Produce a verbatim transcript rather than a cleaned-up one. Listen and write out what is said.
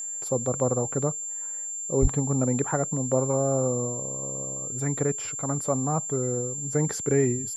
تصدر بره وكده. ويمكن كنا بنجيب حاجات من بره، زنك ريتش، وكمان صنعت زنك سبراي